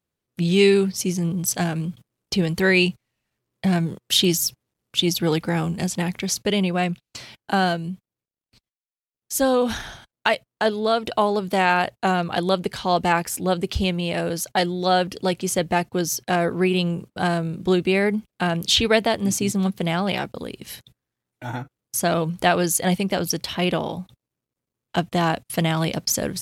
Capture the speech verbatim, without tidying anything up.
You, seasons um, two and three. Um, she's she's really grown as an actress. But anyway, um, so I I loved all of that. Um, I loved the callbacks, loved the cameos. I loved, like you said, Beck was uh, reading um, Bluebeard. Um, she read that in the season one finale, I believe. Uh-huh. So that was, and I think that was the title of that finale episode of